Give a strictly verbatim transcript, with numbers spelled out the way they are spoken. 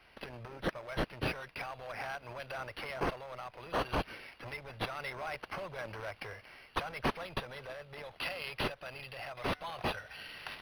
boots, my Western shirt, cowboy hat, and went down to K S L O in Opelousas to meet with Johnny Wright, the program director. Johnny explained to me that it'd be okay, except I needed to have a sponsor.